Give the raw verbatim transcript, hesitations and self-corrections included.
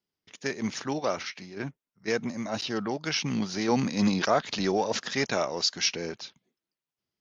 Objekte im Flora-Stil werden im Archäologischen Museum in Iraklio auf Kreta ausgestellt.